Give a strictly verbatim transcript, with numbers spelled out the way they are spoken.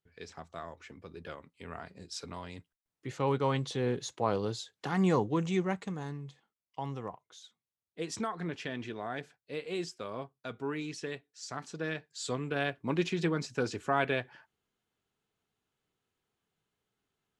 is have that option, but they don't. You're right. It's annoying. Before we go into spoilers, Daniel, would you recommend On the Rocks? It's not going to change your life. It is, though, a breezy Saturday, Sunday, Monday, Tuesday, Wednesday, Thursday, Friday.